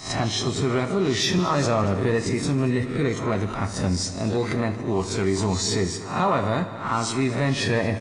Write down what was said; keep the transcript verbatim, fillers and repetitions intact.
potential to revolutionize our ability to manipulate weather patterns and augment water resources. However, as we venture into